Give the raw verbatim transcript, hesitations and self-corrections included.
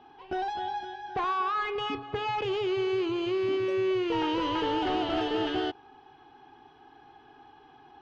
ताने तेरी